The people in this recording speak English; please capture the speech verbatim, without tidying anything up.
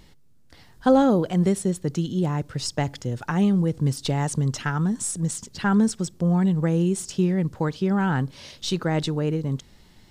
Hello, and this is the D E I Perspective. I am with Miss Jasmine Thomas. Miss Thomas was born and raised here in Port Huron. She graduated in